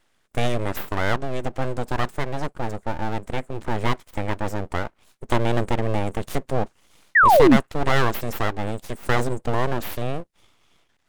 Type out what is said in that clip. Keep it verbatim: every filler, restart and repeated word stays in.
tenho me formado, e depois no doutorado foi a mesma coisa. Eu entrei com um projeto que tinha que apresentar e também não terminei. Então, tipo, isso é natural, assim, sabe? A gente faz um plano assim